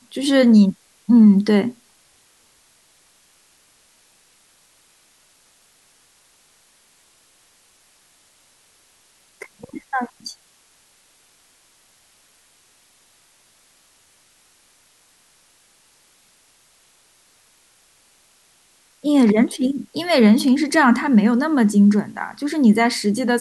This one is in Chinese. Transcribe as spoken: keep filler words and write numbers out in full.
就是你，嗯，对。因为人群，因为人群是这样，它没有那么精准的，就是你在实际的